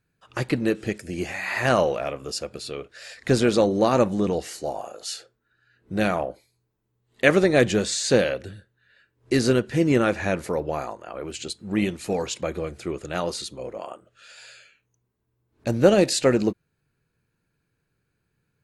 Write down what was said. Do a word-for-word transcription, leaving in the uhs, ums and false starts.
I could nitpick the hell out of this episode, because there's a lot of little flaws. Now, everything I just said is an opinion I've had for a while now. It was just reinforced by going through with analysis mode on. And then I started looking